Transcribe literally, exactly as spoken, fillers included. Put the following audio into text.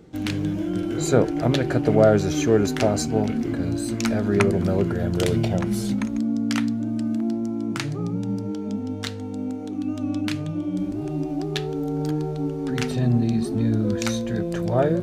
So I'm going to cut the wires as short as possible because every little milligram really counts. Pretend these new stripped wires.